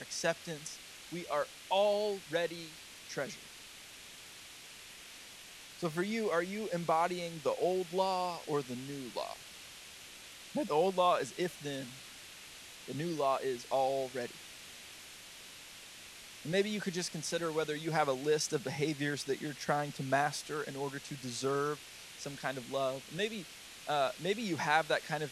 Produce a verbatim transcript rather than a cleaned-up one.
acceptance. We are already treasured. So for you, are you embodying the old law or the new law? The old law is if then, the new law is already. And maybe you could just consider whether you have a list of behaviors that you're trying to master in order to deserve some kind of love. Maybe uh, maybe you have that kind of